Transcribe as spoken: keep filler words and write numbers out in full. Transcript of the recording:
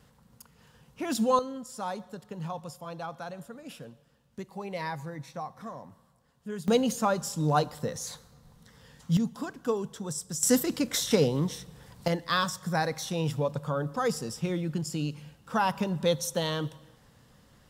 Here's one site that can help us find out that information, bitcoin average dot com. There's many sites like this. You could go to a specific exchange and ask that exchange what the current price is. Here you can see Kraken, Bitstamp,